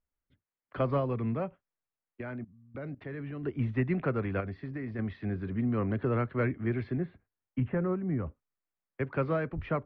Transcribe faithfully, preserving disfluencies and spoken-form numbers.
kazalarında, yani ben televizyonda izlediğim kadarıyla, hani siz de izlemişsinizdir, bilmiyorum ne kadar hak ver, verirsiniz, içen ölmüyor. Hep kaza yapıp çarp